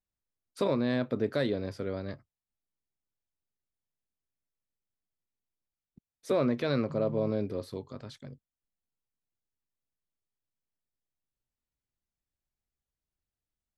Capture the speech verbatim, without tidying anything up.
そうね。やっぱでかいよね、それはね。そうね。去年のカラバオのエンドはそうか、確かに。